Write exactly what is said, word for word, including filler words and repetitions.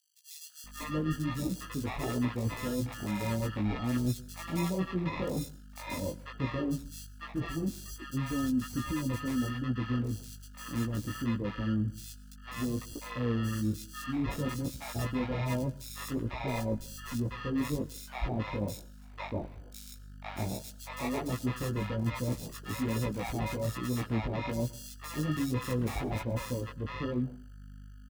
Ladies and gents, to the cabin of our show, I'm Wales, I'm your analyst, and the host of the show. Uh, today, this week, we're going to continue the theme of new beginners, and we're going to continue that theme with a new segment I did at house. It is called Your Favorite Podcast Song. Uh, a lot like your favorite band stuff. If you ever heard that podcast, you're going to say podcast. We're going to do your favorite podcast first before